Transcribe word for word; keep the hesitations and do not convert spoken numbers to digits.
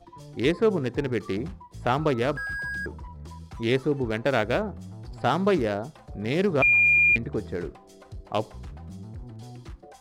ఏసోబు నెత్తిన పెట్టి సాంబయ్య ఏసోబు వెంటరాగా సాంబయ్య నేరుగా ఇంటికొచ్చాడు.